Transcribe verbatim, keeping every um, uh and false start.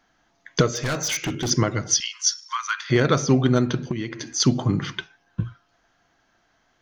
Das Herzstück des Magazins war seither das sogenannte Projekt Zukunft.